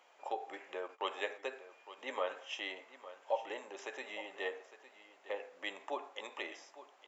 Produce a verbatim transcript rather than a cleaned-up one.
cope with the projected demand, she outlined the strategy that had been put in place.